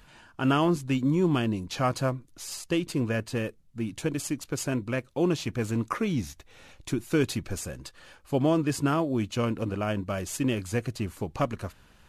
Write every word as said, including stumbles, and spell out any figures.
announced the new mining charter, stating that uh, the twenty-six percent black ownership has increased to thirty percent. For more on this now, we're joined on the line by Senior Executive for Public Affairs